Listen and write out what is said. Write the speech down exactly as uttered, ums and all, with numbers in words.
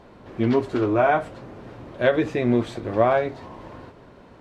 You move to the left, everything moves to the right.